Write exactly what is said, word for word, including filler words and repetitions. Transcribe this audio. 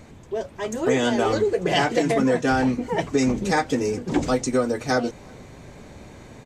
Well, I know and um, a little bit captains, when they're done being captainy, like to go in their cabin.